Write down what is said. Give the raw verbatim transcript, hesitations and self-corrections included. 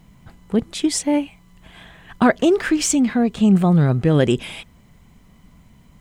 wouldn't you say? Our increasing hurricane vulnerability